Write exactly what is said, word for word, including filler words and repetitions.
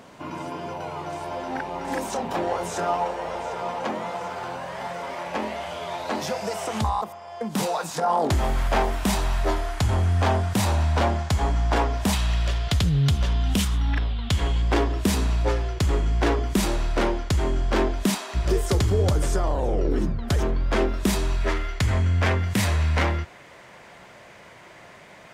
Some boys out. Yo, there's some motherfucking boys out. It's a war zone.